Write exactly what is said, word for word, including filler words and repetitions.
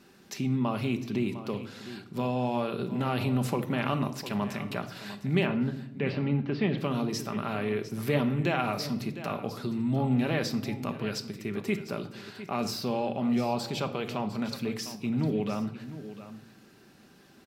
timmar hit och dit och vad, när hinner folk med annat kan man tänka. Men det som inte syns på den här listan är ju vem det är som tittar och hur många det är som tittar på respektive titel. Alltså om jag ska köpa reklam på Netflix i Norden,